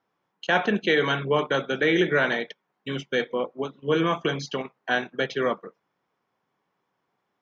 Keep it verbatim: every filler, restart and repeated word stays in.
Captain Caveman worked at the "Daily Granite" newspaper with Wilma Flintstone and Betty Rubber.